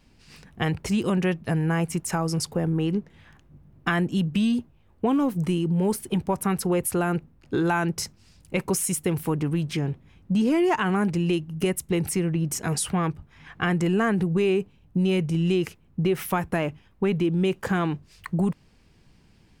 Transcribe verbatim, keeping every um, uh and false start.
and three hundred ninety thousand square mile, and it be one of the most important wetland land ecosystem for the region. The area around the lake gets plenty reeds and swamp, and the land way near the lake they fertile, where they make am um, good